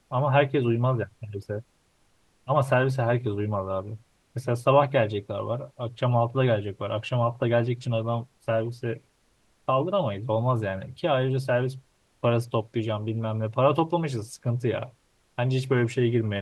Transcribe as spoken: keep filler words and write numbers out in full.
Ama herkes uymaz yani servise. Ama servise herkes uymaz abi. Mesela sabah gelecekler var. Akşam altıda gelecek var. Akşam altıda gelecek için adam servise kaldıramayız. Olmaz yani. Ki ayrıca servis parası toplayacağım bilmem ne. Para toplamışız sıkıntı ya. Bence hiç böyle bir şeye girmeyelim.